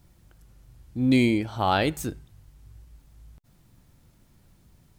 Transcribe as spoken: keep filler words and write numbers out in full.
女孩子